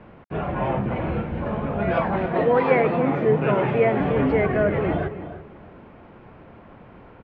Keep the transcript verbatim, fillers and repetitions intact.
我也因此走遍世界各地。